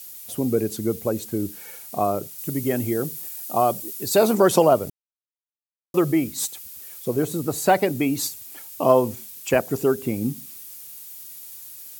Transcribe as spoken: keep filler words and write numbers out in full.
one, but it's a good place to uh, to begin here. Uh, it says in verse eleven, another beast. So this is the second beast of chapter thirteen.